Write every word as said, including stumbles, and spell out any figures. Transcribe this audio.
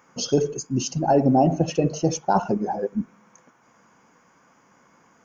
Die Schrift ist nicht in allgemein verständlicher Sprache gehalten.